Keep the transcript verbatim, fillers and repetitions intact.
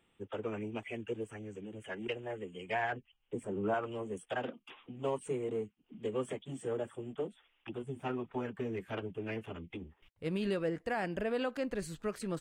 de estar con la misma gente los años de lunes a viernes, de llegar, de saludarnos, de estar doce, de doce a quince horas juntos. Entonces es algo fuerte dejar de tener esa rutina. Emilio Beltrán reveló que entre sus próximos